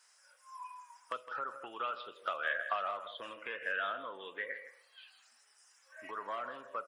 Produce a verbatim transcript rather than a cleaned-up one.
पत्थर पूरा सुता है। और आप सुन के हैरान होगे, गुरबाणी